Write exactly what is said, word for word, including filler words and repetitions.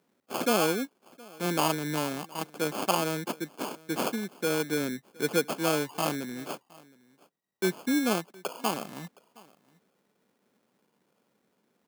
So, went on and on, after silence the, the two third in, with its low harmonies. The theme of color